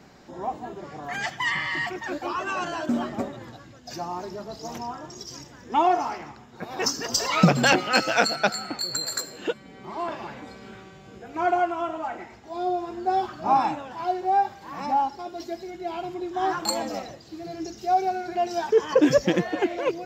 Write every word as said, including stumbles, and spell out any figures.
யார் எதை சொன்னாலும் நாராயணா என்னடா நாராயணன் கோவம் வந்தா நம்ம செட்டு கட்டி ஆட முடியுமா இதுல ரெண்டு தேவையான